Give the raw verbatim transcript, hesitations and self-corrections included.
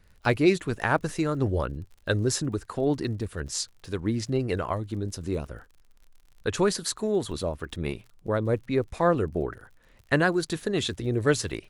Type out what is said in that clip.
I gazed with apathy on the one and listened with cold indifference to the reasoning and arguments of the other. A choice of schools was offered to me where I might be a parlor boarder, and I was to finish at the university.